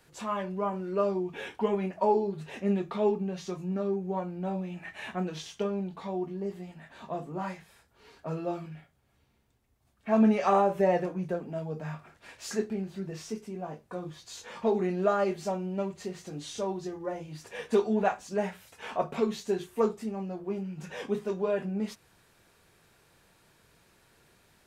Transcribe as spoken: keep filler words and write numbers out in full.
Time run low, growing old in the coldness of no one knowing, and the stone cold living of life alone. How many are there that we don't know about, slipping through the city like ghosts, holding lives unnoticed and souls erased, till all that's left are posters floating on the wind with the word missed.